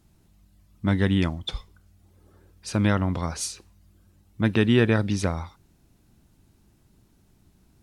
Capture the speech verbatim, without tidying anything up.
Magali entre. Sa mère l'embrasse. Magali a l'air bizarre.